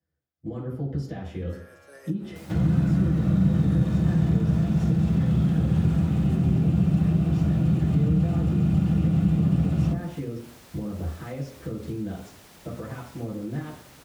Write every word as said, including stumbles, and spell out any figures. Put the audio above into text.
Wonderful pistachios. Each pistachios, one of the highest protein nuts. But perhaps more than that,